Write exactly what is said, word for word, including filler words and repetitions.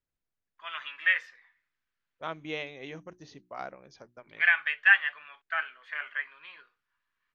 con los ingleses. También ellos participaron, exactamente. Gran Bretaña como tal, o sea, el Reino Unido.